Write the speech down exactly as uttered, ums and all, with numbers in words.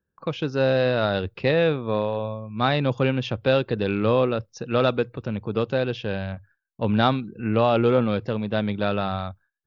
או שזה ההרכב, או מה היינו יכולים לשפר כדי לא, לצ... לא לאבד פה את הנקודות האלה, שאומנם לא עלו לנו יותר מדי בגלל